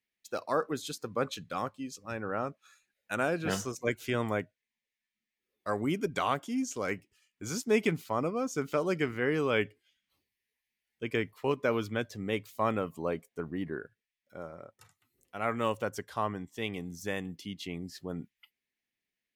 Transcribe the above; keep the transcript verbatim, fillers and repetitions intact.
the art was just a bunch of donkeys lying around. And I just yeah. was like feeling like, are we the donkeys? Like, is this making fun of us? It felt like a very like, like a quote that was meant to make fun of like the reader. Uh, and I don't know if that's a common thing in Zen teachings when